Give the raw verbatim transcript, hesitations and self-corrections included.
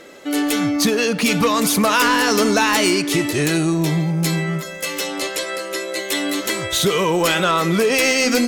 to keep on smiling like you do. So when I'm leaving